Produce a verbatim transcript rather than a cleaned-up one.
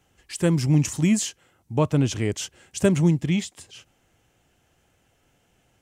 Estamos muito felizes, bota nas redes. Estamos muito tristes.